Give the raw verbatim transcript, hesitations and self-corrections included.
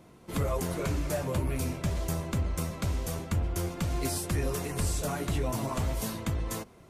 Broken memory is still inside your heart.